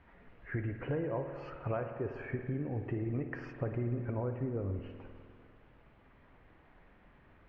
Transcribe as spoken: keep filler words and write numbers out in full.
Für die Play-offs reichte es für ihn und die Knicks dagegen erneut wieder nicht.